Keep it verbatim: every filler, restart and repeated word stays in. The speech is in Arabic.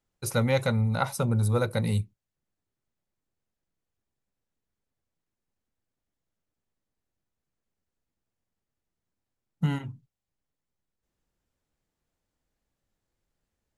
الإسلامية كان أحسن بالنسبة لك، كان إيه؟ مم.